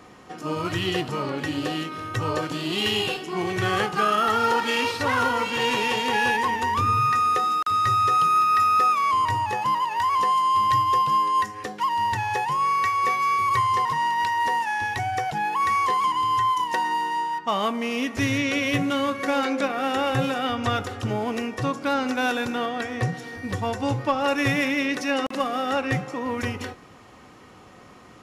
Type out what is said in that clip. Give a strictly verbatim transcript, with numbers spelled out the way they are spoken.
हरि हरि हरि गुण गाओ रे सबे। आमी दीन कांगाल आमार मन तो कांगाल नय भव पारे जाबार करी